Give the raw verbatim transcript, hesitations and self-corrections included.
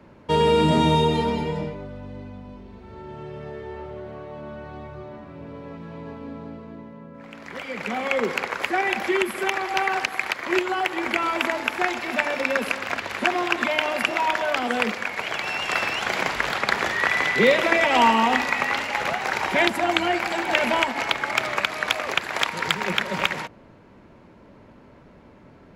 There you go. Thank you so much. We love you guys and thank you for having us. Come on, girls. Come on, where are they? Here they are. Better late than never.